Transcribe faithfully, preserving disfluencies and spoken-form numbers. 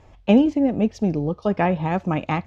anything that makes me look like I have my act